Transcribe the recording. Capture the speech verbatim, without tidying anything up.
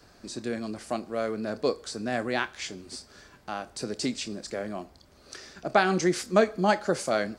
are doing on the front row and their books and their reactions uh, to the teaching that's going on. A boundary microphone